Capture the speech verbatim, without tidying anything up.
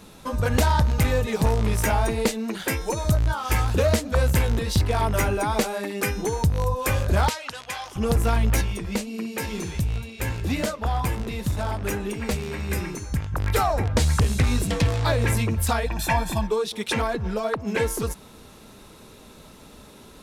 Und wenn laden wir die Homies ein, denn wir sind nicht gern allein. Der eine braucht nur sein T V, wir brauchen die Family. Go! In diesen eisigen Zeiten voll von durchgeknallten Leuten ist es